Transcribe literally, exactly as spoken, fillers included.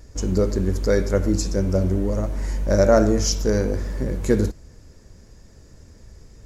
që do të luftoj trafiqet e ndaluara. Realisht kjo do